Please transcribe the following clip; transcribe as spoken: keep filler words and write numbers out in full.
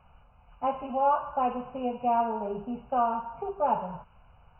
As he walked by the Sea of Galilee, he saw two brothers,